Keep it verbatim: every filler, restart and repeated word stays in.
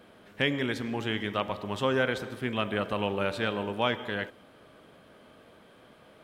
hengellisen musiikin tapahtuma. Se on järjestetty Finlandia-talolla ja siellä on ollut vaikka ja